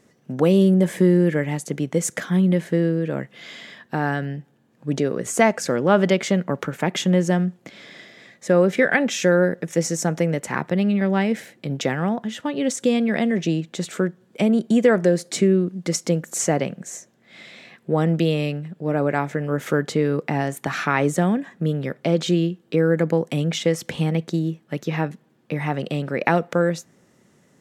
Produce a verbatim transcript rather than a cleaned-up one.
weighing the food, or it has to be this kind of food, or um, we do it with sex or love addiction or perfectionism. So if you're unsure if this is something that's happening in your life in general, I just want you to scan your energy just for any either of those two distinct settings. One being what I would often refer to as the high zone, meaning you're edgy, irritable, anxious, panicky, like you have you're having angry outbursts.